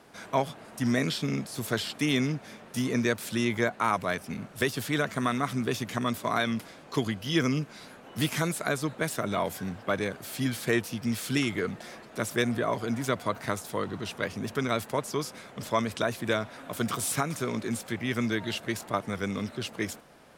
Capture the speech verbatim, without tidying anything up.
auch die Menschen zu verstehen, die in der Pflege arbeiten. Welche Fehler kann man machen, welche kann man vor allem korrigieren? Wie kann es also besser laufen bei der vielfältigen Pflege? Das werden wir auch in dieser Podcast-Folge besprechen. Ich bin Ralf Potzus und freue mich gleich wieder auf interessante und inspirierende Gesprächspartnerinnen und Gesprächspartner.